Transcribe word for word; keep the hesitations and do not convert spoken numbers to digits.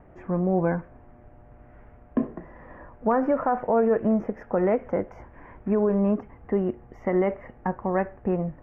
remover. Once you have all your insects collected, you will need to select a correct pin.